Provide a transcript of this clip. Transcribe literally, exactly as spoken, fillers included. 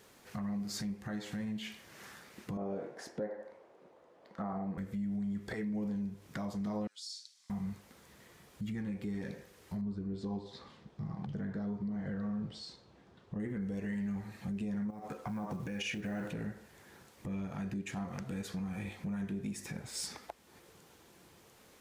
around the same price range, but expect um, if you when you pay more than a thousand dollars, um, you're gonna get almost the results um, that I got with my air arms, or even better. You know, again, I'm not the, I'm not the best shooter out there, but I do try my best when I when I do these tests.